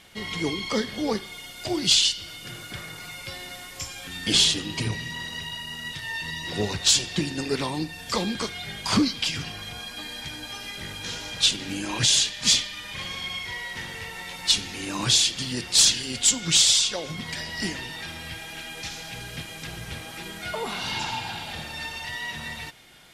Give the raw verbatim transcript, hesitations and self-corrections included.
了解我的鬼神，一生中我只对两个人感觉愧疚，一名是你，一名是你的妻子萧丽英。